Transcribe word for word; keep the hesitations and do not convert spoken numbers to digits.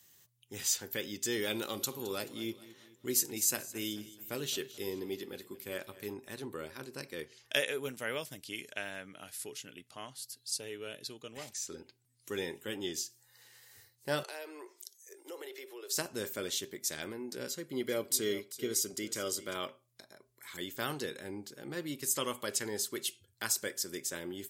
Yes, I bet you do. And on top of all that, you recently sat the fellowship in immediate medical care up in Edinburgh. How did that go? It went very well, thank you. Um, I fortunately passed, so uh, it's all gone well. Excellent. Brilliant. Great news. Now, um, not many people have sat the fellowship exam, and I was hoping you'd be able to give us some details about uh, how you found it. And uh, maybe you could start off by telling us which aspects of the exam you